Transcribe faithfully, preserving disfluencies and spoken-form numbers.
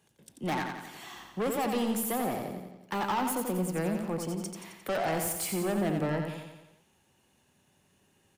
Now, with that being said, I also think it's very important for us to remember